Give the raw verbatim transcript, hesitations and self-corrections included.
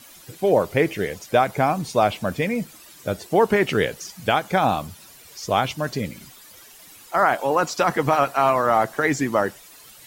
four patriots dot com slash martini. That's four patriots dot com slash martini. All right, well, let's talk about our uh, crazy mark.